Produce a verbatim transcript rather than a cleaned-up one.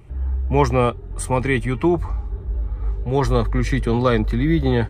Можно смотреть YouTube, можно включить онлайн телевидение,